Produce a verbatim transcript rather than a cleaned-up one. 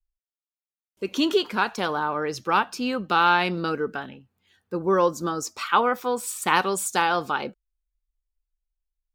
The Kinky Cocktail Hour is brought to you by Motor Bunny, the world's most powerful saddle-style vibe.